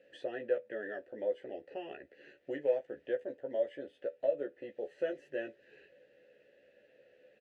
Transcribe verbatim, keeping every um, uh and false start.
signed up during our promotional time. We've offered different promotions to other people since then.